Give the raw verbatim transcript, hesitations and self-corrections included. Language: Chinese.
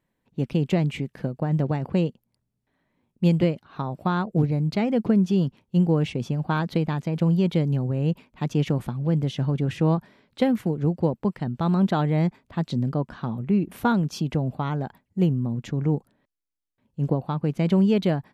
也可以赚取可观的外汇。面对好花无人摘的困境，英国水仙花最大栽种业者纽维，他接受访问的时候就说，政府如果不肯帮忙找人，他只能够考虑放弃种花了，另谋出路。英国花卉栽种业者